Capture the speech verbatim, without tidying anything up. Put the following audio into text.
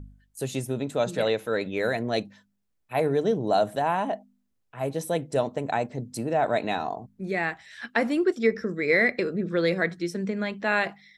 So she's moving to Australia yeah. for a year. And like, I really love that. I just like, don't think I could do that right now. Yeah. I think with your career, it would be really hard to do something like that